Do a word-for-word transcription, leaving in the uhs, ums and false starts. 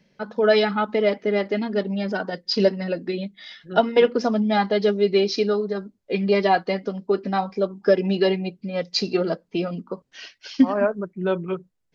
हाँ, थोड़ा यहाँ पे रहते रहते ना गर्मियाँ ज्यादा अच्छी लगने लग गई हैं। अब मेरे को समझ में आता है जब विदेशी लोग जब इंडिया जाते हैं तो उनको इतना मतलब गर्मी गर्मी इतनी अच्छी क्यों लगती है उनको। हाँ यार मतलब